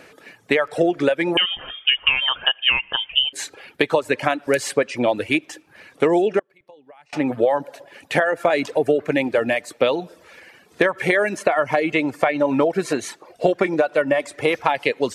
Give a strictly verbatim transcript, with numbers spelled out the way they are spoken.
They are cold living because they can't risk switching on the heat. They're older people rationing warmth, terrified of opening their next bill. They're parents that are hiding final notices, hoping that their next pay packet will